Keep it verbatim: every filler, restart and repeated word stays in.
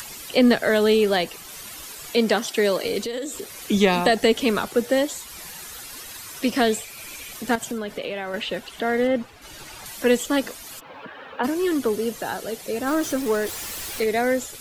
in the early, like, industrial ages. Yeah. That they came up with this. Because that's when, like, the eight-hour shift started. But it's like, I don't even believe that. Like, eight hours of work, eight hours